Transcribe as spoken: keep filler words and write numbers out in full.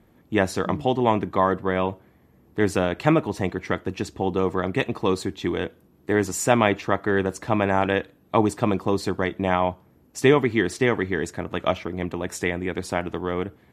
Yes, sir. I'm pulled along the guardrail. There's a chemical tanker truck that just pulled over. I'm getting closer to it. There is a semi-trucker that's coming at it. Oh, he's coming closer right now. Stay over here. Stay over here. He's kind of like ushering him to like stay on the other side of the road.